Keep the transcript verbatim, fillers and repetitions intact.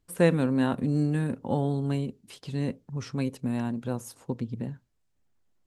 sevmiyorum ya. Ünlü olmayı fikri hoşuma gitmiyor yani biraz fobi gibi.